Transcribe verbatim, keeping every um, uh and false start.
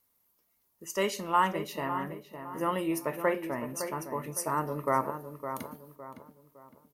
The station Langenschemmern is only used by freight trains transporting sand and gravel.